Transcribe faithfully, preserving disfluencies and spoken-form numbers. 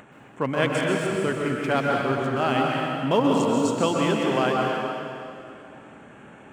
From Exodus, the thirteenth chapter, verse nine, Moses told the Israelites,